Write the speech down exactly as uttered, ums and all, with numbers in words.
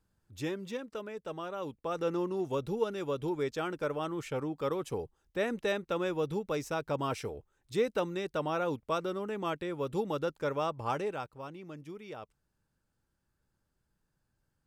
જેમ જેમ તમે તમારા ઉત્પાદનોનું વધુ અને વધુ વેચાણ કરવાનું શરૂ કરો છો, તેમ તેમ તમે વધુ પૈસા કમાશો, જે તમને તમારા ઉત્પાદનોને માટે વધુ મદદ કરવા ભાડે રાખવાની મંજૂરી આપશે.